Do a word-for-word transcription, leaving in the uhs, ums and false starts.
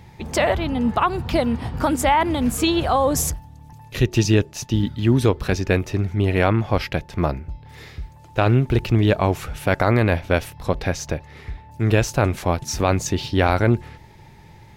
Akteurinnen, Banken, Konzernen, C E Os. Kritisiert die Juso-Präsidentin Miriam Hostettmann. Dann blicken wir auf vergangene W E F-Proteste. Gestern vor zwanzig Jahren